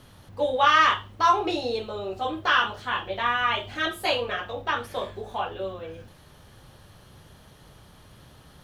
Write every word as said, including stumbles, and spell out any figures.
กูว่าต้องมีมึงส้มตำขาดไม่ได้ห้ามเซ็งนะต้องตำสดกูขอเลย